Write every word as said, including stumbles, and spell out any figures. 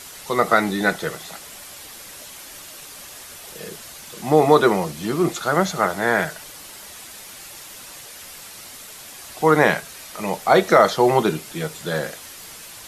こんな感じになっちゃいました。えー、もうもうでも十分使いましたからね。これね、あの、相川小モデルっていうやつで、